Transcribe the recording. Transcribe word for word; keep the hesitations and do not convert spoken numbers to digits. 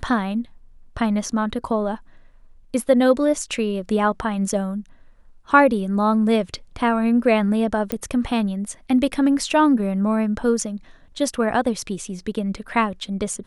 Pine, Pinus monticola, is the noblest tree of the alpine zone, hardy and long-lived, towering grandly above its companions and becoming stronger and more imposing just where other species begin to crouch and disappear.